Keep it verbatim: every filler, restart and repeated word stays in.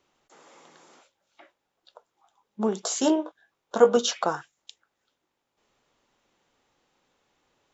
мультфильм про бычка